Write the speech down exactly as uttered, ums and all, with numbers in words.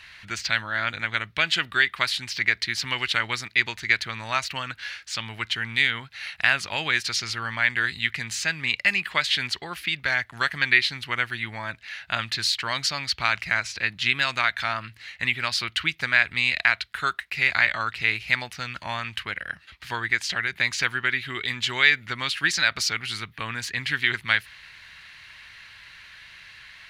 this time around, and I've got a bunch of great questions to get to, some of which I wasn't able to get to in the last one, some of which are new. As always, just as a reminder, you can send me any questions or feedback, recommendations, whatever you want, um, to strongsongspodcast at gmail dot com, and you can also tweet them at me at Kirk, K I R K, Hamilton on Twitter. Before we get started, thanks to everybody who enjoyed the most recent episode, which is a bonus interview with my